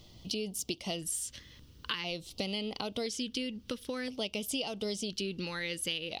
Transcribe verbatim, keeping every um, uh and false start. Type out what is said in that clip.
dudes because I've been an outdoorsy dude before. Like, I see outdoorsy dude more as a